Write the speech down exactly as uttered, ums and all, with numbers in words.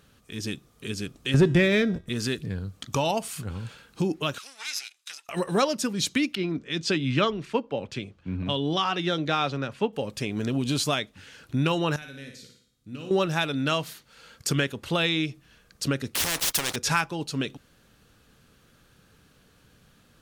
Is it is it is it Dan? Is it yeah. Goff? No. Who like who is it? Because relatively speaking, it's a young football team. Mm-hmm. A lot of young guys on that football team, and it was just like no one had an answer. No one had enough to make a play, to make a catch, to make a tackle, to make.